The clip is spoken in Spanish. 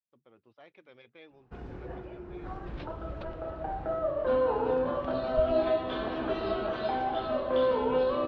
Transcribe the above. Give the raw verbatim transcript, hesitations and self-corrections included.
Pero tú sabes que te metes en, un, en una cuestión de...